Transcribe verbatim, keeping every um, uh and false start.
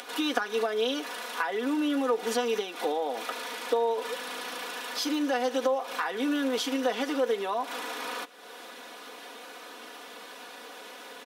흡기 다기관이 알루미늄으로 구성이 되어 있고 또 실린더 헤드도 알루미늄 실린더 헤드거든요.